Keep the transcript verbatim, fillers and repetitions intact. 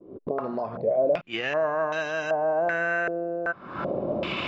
قال الله تعالى: يا